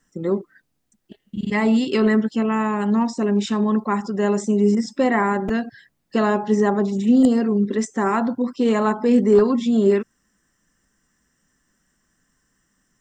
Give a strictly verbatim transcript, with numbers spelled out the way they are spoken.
entendeu? E aí eu lembro que ela, nossa, ela me chamou no quarto dela assim desesperada, porque ela precisava de dinheiro emprestado, porque ela perdeu o dinheiro.